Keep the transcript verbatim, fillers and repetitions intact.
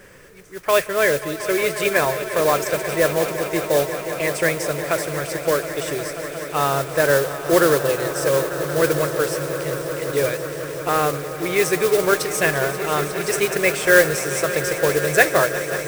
You're probably familiar with it. So we use Gmail for a lot of stuff because we have multiple people answering some customer support issues uh, that are order related. So more than one person can, can do it. Um, we use the Google Merchant Center. Um, we just need to make sure, and this is something supported in Zencar,